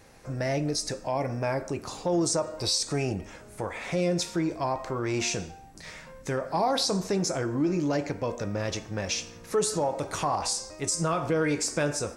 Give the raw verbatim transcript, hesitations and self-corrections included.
magnets to automatically close up the screen for hands-free operation. There are some things I really like about the Magic Mesh. First of all, the cost. It's not very expensive.